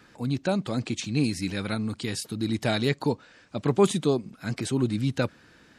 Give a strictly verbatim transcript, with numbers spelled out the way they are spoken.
Ogni tanto anche i cinesi le avranno chiesto dell'Italia. Ecco, a proposito anche solo di vita